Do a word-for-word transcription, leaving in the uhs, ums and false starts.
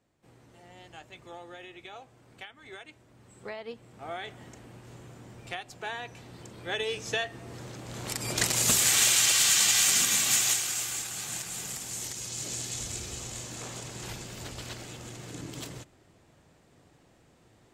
And I think we're all ready to go. Camera, you ready? Ready. All right. Cat's back. Ready, set.